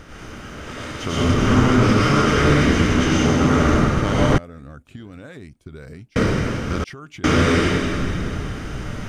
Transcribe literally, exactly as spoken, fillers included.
In our Q and A today, the churches